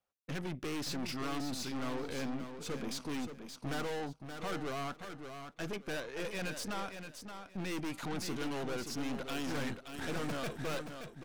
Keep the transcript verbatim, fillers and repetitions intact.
heavy bass and drums, you know, and so basically metal, hard rock. I think that, and it's not maybe coincidental that it's named Einheim. I don't know, but